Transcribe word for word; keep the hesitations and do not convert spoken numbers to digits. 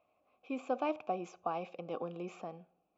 He is survived by his wife and their only son.